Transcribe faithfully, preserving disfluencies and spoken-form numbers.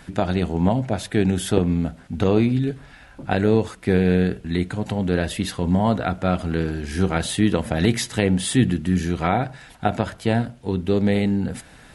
par les romans parce que nous sommes d'Oil, alors que les cantons de la Suisse romande, à part le Jura sud, enfin l'extrême sud du Jura, appartient au domaine